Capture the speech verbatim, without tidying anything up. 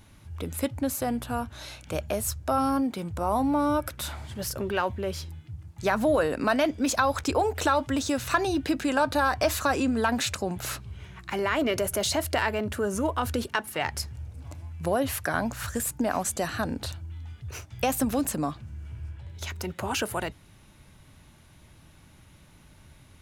dem Fitnesscenter, der S-Bahn, dem Baumarkt. Du bist unglaublich. Jawohl, man nennt mich auch die unglaubliche Fanny Pipilotta Ephraim Langstrumpf. Alleine, dass der Chef der Agentur so auf dich abwehrt. Wolfgang frisst mir aus der Hand. Er ist im Wohnzimmer. Ich hab den Porsche vor der